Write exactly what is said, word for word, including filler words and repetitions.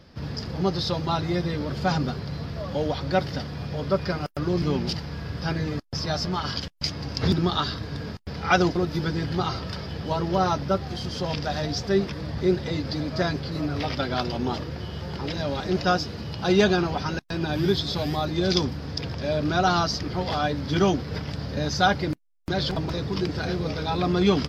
ummadda Soomaaliyeed ee war fahma oo wax garta oo dadkana loo loogo tani siyaasad ma ah diin ma ah cadow kala dibadeed ma ah war waa dad isu soo bahaystay in ay jiritaankiina la dagaalamaan waxaan waa intaas ayagana waxaan leenahay wiilasha Soomaaliyeed meelahaas muxuu ahay jirow saakin meesha ay ku dhintay ayagoo dagaalamayo